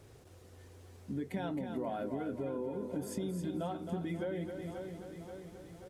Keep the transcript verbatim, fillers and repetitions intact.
The camel driver, though, seemed not to be very